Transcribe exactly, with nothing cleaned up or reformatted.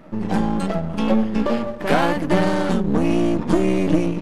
Когда мы были